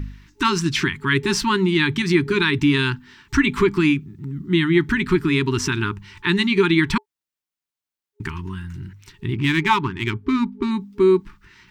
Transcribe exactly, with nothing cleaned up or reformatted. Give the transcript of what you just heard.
does the trick, right? This one, you know, gives you a good idea pretty quickly. You know, you're pretty quickly able to set it up. And then you go to your token goblin, and you get a goblin. You go boop, boop, boop.